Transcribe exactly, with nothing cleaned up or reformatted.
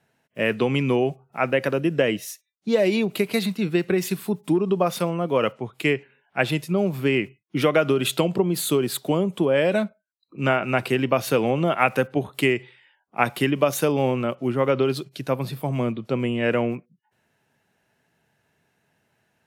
é, dominou a década de dez. E aí, o que é que a gente vê para esse futuro do Barcelona agora? Porque a gente não vê jogadores tão promissores quanto era na, naquele Barcelona, até porque aquele Barcelona, os jogadores que estavam se formando também eram